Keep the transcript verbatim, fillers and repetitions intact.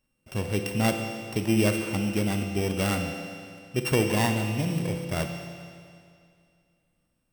تو حکمت که گوی از همگنان بردن به چوگانم نمی افتد.